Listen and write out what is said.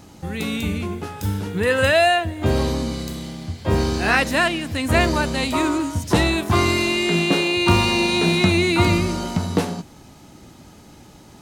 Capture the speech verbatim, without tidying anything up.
Millennium, I tell you things ain't what they used to be.